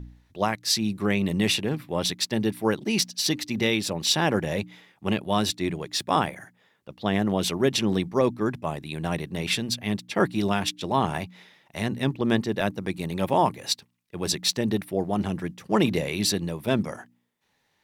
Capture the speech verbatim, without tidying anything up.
Black Sea Grain Initiative was extended for at least sixty days on Saturday when it was due to expire. The plan was originally brokered by the United Nations and Turkey last July and implemented at the beginning of August. It was extended for one hundred twenty days in November.